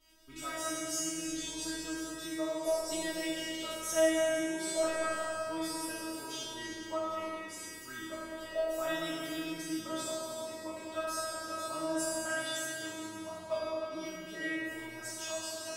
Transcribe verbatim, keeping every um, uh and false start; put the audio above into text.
We tried something similar which also built on two levels. Innovation does the same. We also tried to run out of voices, but unfortunately one came using three button kit. Finally, we moved into the most optimal big rocket dubstep that does wonders and manages to kill in one bubble, even killing before he has a chance to